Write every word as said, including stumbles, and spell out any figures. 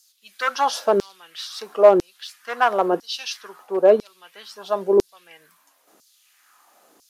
I tots els fenòmens ciclònics tenen la mateixa estructura i el mateix desenvolupament.